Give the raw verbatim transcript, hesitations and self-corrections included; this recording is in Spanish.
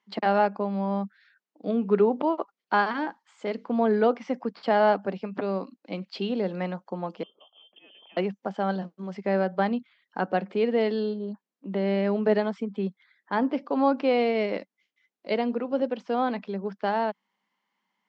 escuchaba como un grupo a ser como lo que se escuchaba, por ejemplo, en Chile, al menos como que ellos pasaban la música de Bad Bunny a partir del, de Un Verano Sin Ti. Antes como que eran grupos de personas que les gustaba,